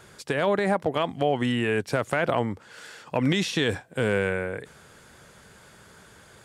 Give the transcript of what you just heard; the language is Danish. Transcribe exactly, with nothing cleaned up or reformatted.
Det er jo det her program, hvor vi øh, tager fat om, om niche... Øh,